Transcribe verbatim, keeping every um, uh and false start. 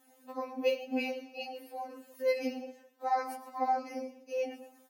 From between in fulfilling God's calling in